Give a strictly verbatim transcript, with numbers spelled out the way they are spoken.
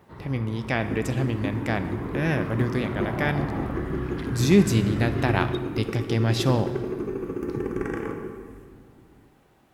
ทำอย่างนี้กันหรือจะทำอย่างนั้นกันเออมาดูตัวอย่างกันละกันじゅうじになったら出かけましょう